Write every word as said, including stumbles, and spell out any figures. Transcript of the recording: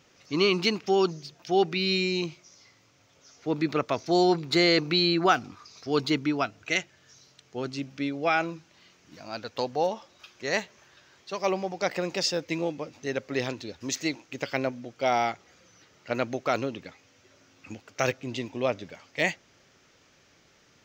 Ini engine four B four B berapa? four J B one. four J B one, oke. Okay? four J B one yang ada turbo, oke. Okay? So kalau mau buka crankcase saya tengok tidak ada pilihan juga. Mesti kita kena buka kena buka anu juga. Tarik engine keluar juga, oke. Okay?